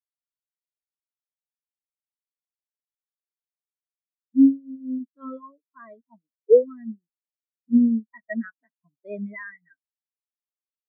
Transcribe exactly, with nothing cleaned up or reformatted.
อืมโซโล่ไฟต์ของอ้วนอืมอาจจะนับแต่ของเต้ไม่ได้นะ